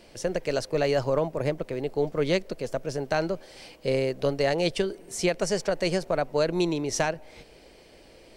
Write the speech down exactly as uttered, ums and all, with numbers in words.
Presenta que la Escuela Aida Jorón, por ejemplo, que viene con un proyecto que está presentando, eh, donde han hecho ciertas estrategias para poder minimizar